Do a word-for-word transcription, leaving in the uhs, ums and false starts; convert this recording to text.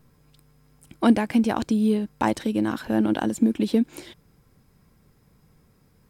Und da könnt ihr auch die Beiträge nachhören und alles Mögliche.